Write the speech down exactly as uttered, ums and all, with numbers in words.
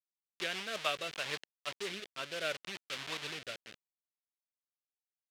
त्यांना बाबासाहेब असेही आदरार्थी संबोधले जाते.